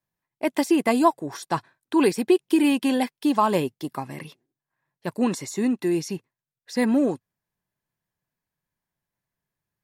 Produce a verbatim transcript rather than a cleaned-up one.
että siitä jokusta tulisi Pikkiriikille kiva leikkikaveri. Ja kun se syntyisi, se muut